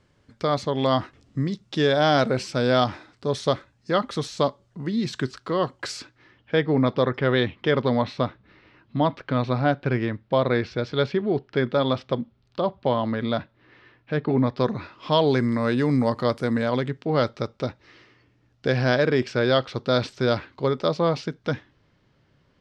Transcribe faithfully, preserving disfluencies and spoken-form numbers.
Taas ollaan mikkien ääressä ja tuossa jaksossa viisikymmentäkaksi Hekunator kävi kertomassa matkaansa Hattrickin parissa ja sillä sivuttiin tällaista tapaa, millä Hekunator hallinnoi Junnu Akatemia. Olikin puhetta, että tehdään erikseen jakso tästä ja koitetaan saada sitten